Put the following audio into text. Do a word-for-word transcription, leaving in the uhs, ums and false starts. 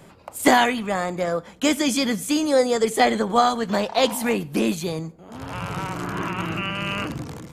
Sorry, Rondo. Guess I should have seen you on the other side of the wall with my X-ray vision.